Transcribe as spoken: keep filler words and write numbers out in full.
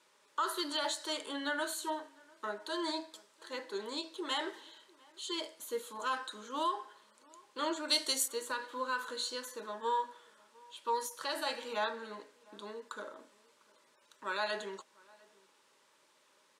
Ensuite, j'ai acheté une lotion, un tonique, très tonique même, chez Sephora toujours. Donc je voulais tester ça pour rafraîchir, c'est vraiment, je pense, très agréable. Donc euh, voilà, elle a dû me